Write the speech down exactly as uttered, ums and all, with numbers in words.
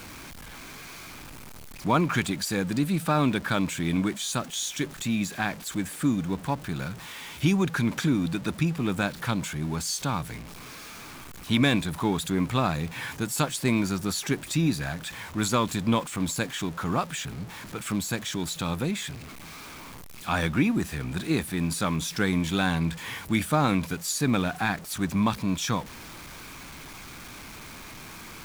One critic said that if he found a country in which such striptease acts with food were popular, he would conclude that the people of that country were starving. He meant, of course, to imply that such things as the Striptease Act resulted not from sexual corruption, but from sexual starvation. I agree with him that if, in some strange land, we found that similar acts with mutton chop